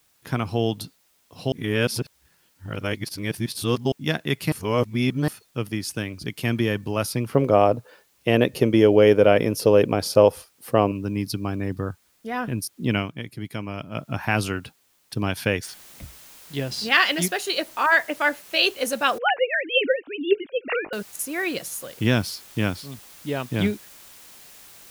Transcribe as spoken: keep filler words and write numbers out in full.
kind of hold, hold, yes, yeah, it can be of these things. It can be a blessing from God, and it can be a way that I insulate myself from the needs of my neighbor. Yeah. And, you know, it can become a, a hazard to my faith. Yes. Yeah, and you, especially if our if our faith is about loving our neighbors, we need to take that so seriously. Yes, yes. Yeah. yeah. You